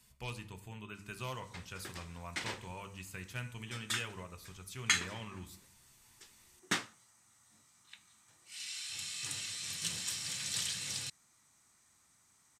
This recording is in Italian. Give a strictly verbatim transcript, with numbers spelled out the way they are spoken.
Apposito Fondo del Tesoro ha concesso dal novantotto a oggi seicento milioni di euro ad associazioni e onlus.